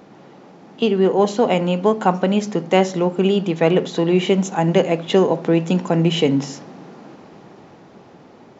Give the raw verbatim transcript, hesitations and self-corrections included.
it will also enable companies to test locally developed solutions under actual operating conditions